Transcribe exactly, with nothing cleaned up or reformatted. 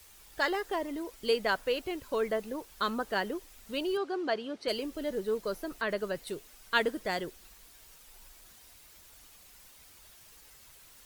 కళాకారులు లేదా పేటెంట్ హోల్డర్లు అమ్మకాలు, వినియోగం మరియు చెల్లింపుల రుజువు కోసం అడగవచ్చు, అడుగుతారు.